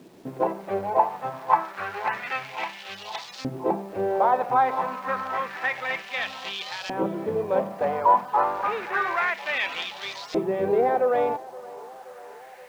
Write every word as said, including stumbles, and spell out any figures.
By the flashing crystals, Pegleg guessed he had out too much sail. He knew right then he'd reach. Then he had a rain.